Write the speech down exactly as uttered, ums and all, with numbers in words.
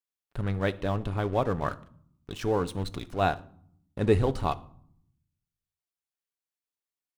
coming right down to high water mark. The shore is mostly flat, and a hilltop.